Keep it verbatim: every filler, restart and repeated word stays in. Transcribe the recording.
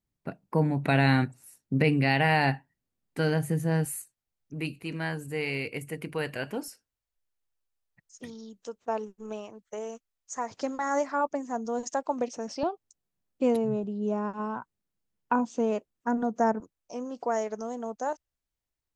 pa- como para vengar a todas esas víctimas de este tipo de tratos. Sí, totalmente. ¿Sabes qué me ha dejado pensando esta conversación? Que debería hacer, anotar en mi cuaderno de notas